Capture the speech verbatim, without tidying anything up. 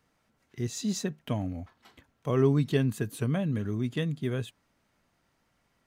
et six septembre. Pas le week-end cette semaine, mais le week-end qui va suivre.